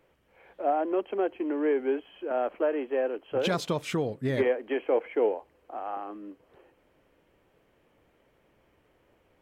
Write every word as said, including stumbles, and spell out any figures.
Uh, not so much in the rivers. Uh, Flatty's out at sea. Just offshore, yeah. Yeah, just offshore. Um,